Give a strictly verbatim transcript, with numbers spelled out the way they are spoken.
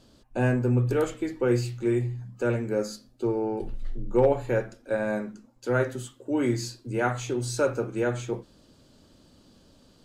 And the Matryoshka is basically telling us to go ahead and try to squeeze the actual setup, the actual